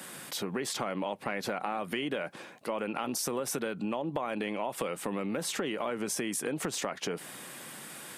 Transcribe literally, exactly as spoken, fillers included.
To rest home operator Arvida got an unsolicited, non-binding offer from a mystery overseas infrastructure